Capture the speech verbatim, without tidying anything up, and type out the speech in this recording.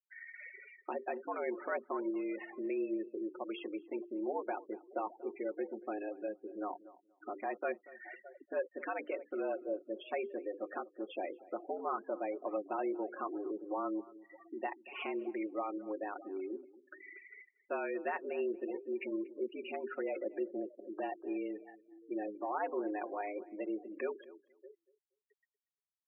I, I just want to impress on you means that you probably should be thinking more about this stuff if you're a business owner versus not. Okay, so to, to kind of get to the, the, the chase of this, or cut to the chase, the hallmark of a, of a valuable company is one that can be run without you. So that means that if you can, if you can create a business that is, you know, viable in that way, that is built